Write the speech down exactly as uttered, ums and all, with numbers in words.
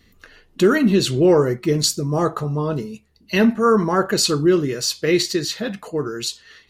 During his war against the Marcomanni, Emperor Marcus Aurelius based his headquarters